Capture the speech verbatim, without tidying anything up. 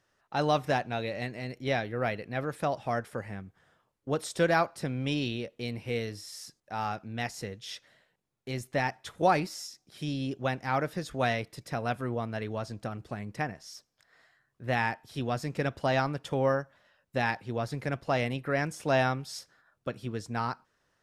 I love that nugget. And, and yeah, you're right. It never felt hard for him. What stood out to me in his uh, message is that twice he went out of his way to tell everyone that he wasn't done playing tennis, that he wasn't going to play on the tour, that he wasn't going to play any Grand Slams, but he was not